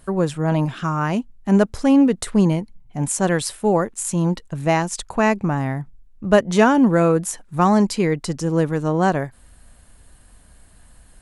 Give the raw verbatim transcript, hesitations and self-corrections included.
was running high, and the plain between it and Sutter's Fort seemed a vast quagmire. But John Rhodes volunteered to deliver the letter.